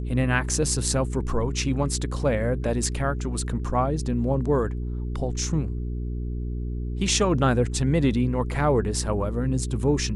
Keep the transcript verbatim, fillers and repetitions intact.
In an access of self-reproach, he once declared that his character was comprised in one word, poltroon. He showed neither timidity nor cowardice, however, in his devotion